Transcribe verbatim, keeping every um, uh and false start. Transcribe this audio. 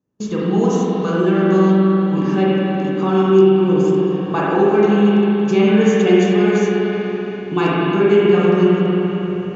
the most vulnerable could hurt economic growth, but overly generous transfers might burden government